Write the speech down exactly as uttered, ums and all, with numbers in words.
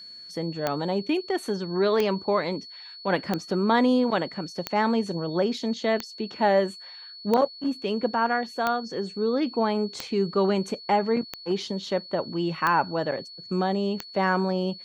syndrome. And I think this is really important when it comes to money, when it comes to families and relationships, because what we think about ourselves is really going to go into every relationship that we have, whether it's with money, family,